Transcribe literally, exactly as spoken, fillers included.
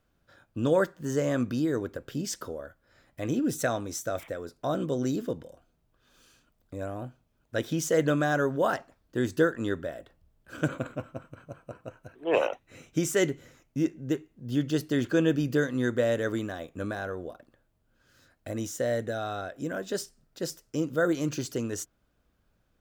North Zambier with the Peace Corps. And he was telling me stuff that was unbelievable. You know? Like he said, no matter what, there's dirt in your bed. Yeah. He said, you're just, there's going to be dirt in your bed every night, no matter what. And he said, uh, you know, just, just in, very interesting. This,